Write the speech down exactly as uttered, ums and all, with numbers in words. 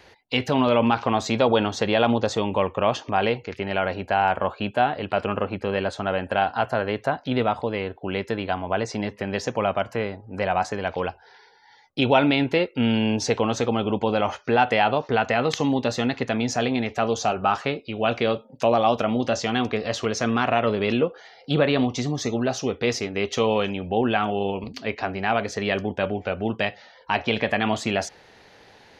Este es uno de los más conocidos, bueno, sería la mutación Gold Cross, ¿vale? Que tiene la orejita rojita, el patrón rojito de la zona ventral hasta la de esta y debajo del culete, digamos, ¿vale? Sin extenderse por la parte de la base de la cola. Igualmente, mmm, se conoce como el grupo de los plateados. Plateados son mutaciones que también salen en estado salvaje, igual que todas las otras mutaciones, aunque suele ser más raro de verlo, y varía muchísimo según la subespecie. De hecho, el Newfoundland o escandinava, que sería el Vulpes vulpes vulpes, aquí el que tenemos sin las...